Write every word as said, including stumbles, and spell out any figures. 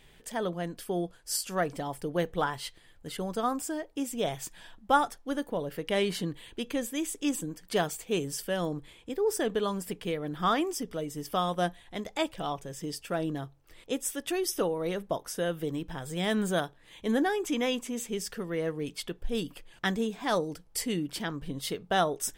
Teller went for straight after Whiplash. The short answer is yes, but with a qualification, because this isn't just his film. It also belongs to Kieran Hines, who plays his father, and Eckhart as his trainer. It's the true story of boxer Vinny Pazienza. In the nineteen eighties, his career reached a peak, and he held two championship belts.